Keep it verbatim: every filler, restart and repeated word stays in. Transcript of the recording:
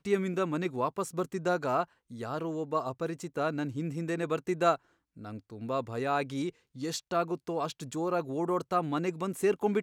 ಎ.ಟಿ.ಎಂ.ಇಂದ ಮನೆಗ್ ವಾಪಸ್ ಬರ್ತಿದ್ದಾಗ ಯಾರೋ ಒಬ್ಬ ಅಪರಿಚಿತ ನನ್ ಹಿಂದ್ಹಿಂದೆನೇ ಬರ್ತಿದ್ದ. ನಂಗ್ ತುಂಬಾ ಭಯ ಆಗಿ ಎಷ್ಟಾಗತ್ತೋ ಅಷ್ಟ್ ಜೋರಾಗ್ ಓಡೋಡ್ತಾ ಮನೆಗ್ ಬಂದ್ ಸೇರ್ಕೊಂಬಿಟ್ಟೆ.